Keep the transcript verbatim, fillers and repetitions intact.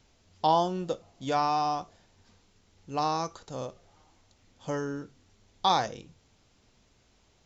and ya locked her eye.